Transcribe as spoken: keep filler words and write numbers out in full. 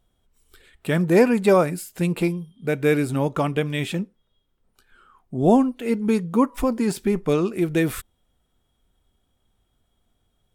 Can they rejoice thinking that there is no condemnation? Won't it be good for these people if they